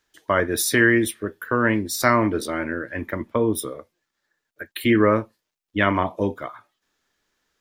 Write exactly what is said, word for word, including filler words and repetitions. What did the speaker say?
By the series' recurring sound designer and composer, Akira Yamaoka.